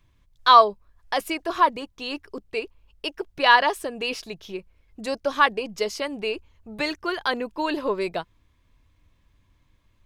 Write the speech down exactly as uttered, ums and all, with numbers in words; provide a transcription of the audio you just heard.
ਆਓ ਅਸੀਂ ਤੁਹਾਡੇ ਕੇਕ ਉੱਤੇ ਇੱਕ ਪਿਆਰਾ ਸੰਦੇਸ਼ ਲਿਖੀਏ ਜੋ ਤੁਹਾਡੇ ਜਸ਼ਨ ਦੇ ਬਿਲਕੁਲ ਅਨੁਕੂਲ ਹੋਵੇਗਾ।